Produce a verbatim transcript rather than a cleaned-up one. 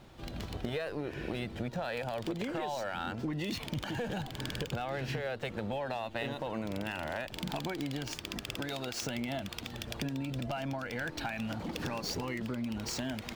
Yeah, we, we, we taught you how to put would the crawler just, on. Would you? Now we're going to show you how to take the board off and yeah. put one in the net, alright? How about you just reel this thing in? You're going to need to buy more air time to for how slow you're bringing this in.